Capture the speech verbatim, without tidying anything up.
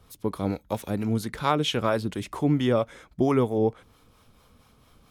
Das Programm auf eine musikalische Reise durch Cumbia, Bolero,